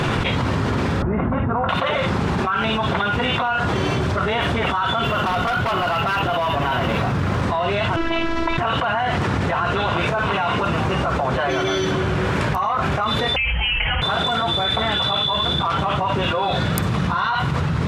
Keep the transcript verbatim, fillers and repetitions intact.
निश्चित रूप से माननीय मुख्यमंत्री पर, प्रदेश के शासन प्रशासन पर लगातार दबाव बना रहेगा और ये अच्छी विकल्प है जहाँ जो विकल्प आपको निश्चित तक पहुँचाएगा। और कम से कम घर पर लोग बैठे हैं, सौ सौ के लोग, आप